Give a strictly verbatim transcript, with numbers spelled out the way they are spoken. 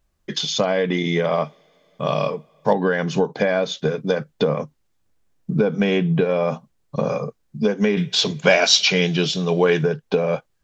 Society uh, uh, programs were passed that that uh, that made uh, uh, that made some vast changes in the way that uh,